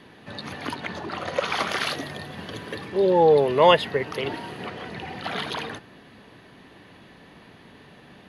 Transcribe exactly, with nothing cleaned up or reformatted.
Oh, nice red fin.